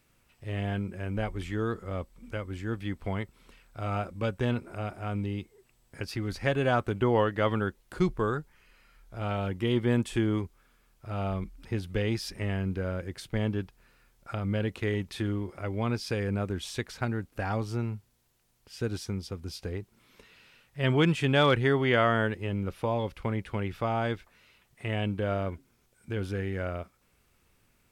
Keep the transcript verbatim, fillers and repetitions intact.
and and that was your uh, that was your viewpoint. Uh, but then uh, on the as he was headed out the door, Governor Cooper uh, gave in to um, his base and uh, expanded uh, Medicaid to, I want to say, another six hundred thousand citizens of the state. And wouldn't you know it, here we are in the fall of twenty twenty-five, and uh, there's a uh,